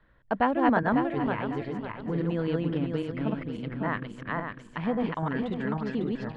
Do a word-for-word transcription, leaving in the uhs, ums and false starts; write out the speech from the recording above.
About a month after the accident, when Amelia began to come with me in mass, I had the honor to drink tea with her